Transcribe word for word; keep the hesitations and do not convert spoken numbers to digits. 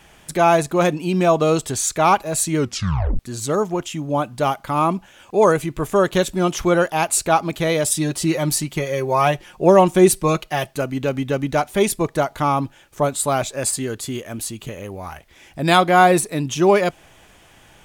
Guys, go ahead and email those to Scott, S C O T, deserve what you want dot com, or if you prefer, catch me on Twitter at Scott McKay, S C O T M C K A Y, or on Facebook at www.facebook.com front slash S C O T M C K A Y. And now, guys, enjoy